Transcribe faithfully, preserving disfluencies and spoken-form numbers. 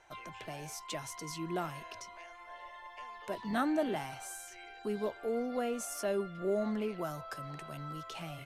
the place just as you liked. But nonetheless, we were always so warmly welcomed when we came.